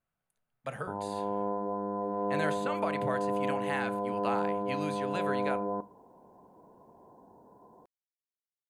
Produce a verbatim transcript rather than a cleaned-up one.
but hurts. And there are some body parts, if you don't have, you will die. You lose your liver, you got